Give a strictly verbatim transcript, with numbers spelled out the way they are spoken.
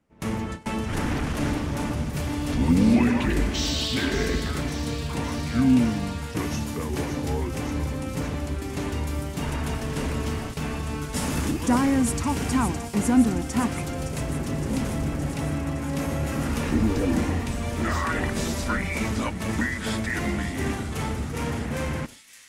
Wicked sick. You just fell on hard. Dire's top tower is under attack. I free the beast in me.